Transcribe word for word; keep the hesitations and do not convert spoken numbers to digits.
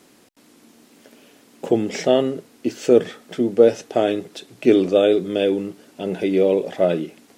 Cwmllan, uthr, rhywbeth paent, gulddail mewn angheuol rhai.